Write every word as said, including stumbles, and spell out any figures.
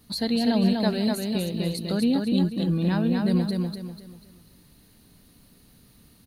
No sería la única vez que la historia interminable demostró